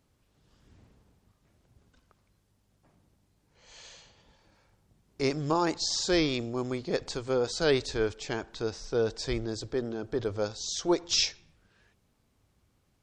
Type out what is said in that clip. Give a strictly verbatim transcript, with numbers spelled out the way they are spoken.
It might seem when we get to verse eight of chapter thirteen, there's been a bit of a switch